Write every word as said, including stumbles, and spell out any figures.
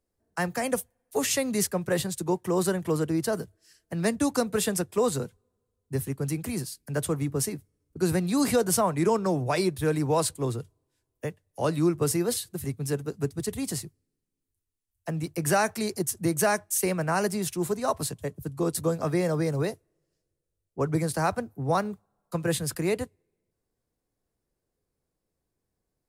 I'm kind of pushing these compressions to go closer and closer to each other. And when two compressions are closer, their frequency increases. And that's what we perceive. Because when you hear the sound, you don't know why it really was closer. Right? All you will perceive is the frequency with which it reaches you. And the exactly, it's the exact same analogy is true for the opposite. Right? If it goes going away and away and away, what begins to happen? One compression is created.